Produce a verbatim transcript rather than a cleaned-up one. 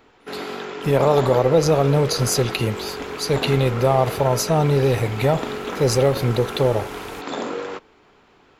Yeɣra deg uɣerbaz aɣelnaw n tsenselkimt, sakin yedda ɣer Fransa anida ihegga tazrawt n dduktura.